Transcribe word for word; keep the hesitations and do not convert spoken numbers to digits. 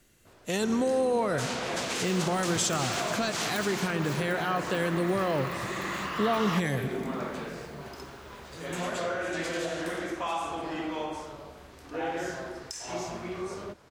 and more in barbershop. Cut every kind of hair out there in the world. Long hair.